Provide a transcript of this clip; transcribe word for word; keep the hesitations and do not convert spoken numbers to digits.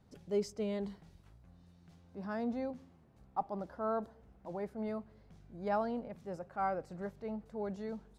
They stand behind you, up on the curb, away from you, yelling if there's a car that's drifting towards you,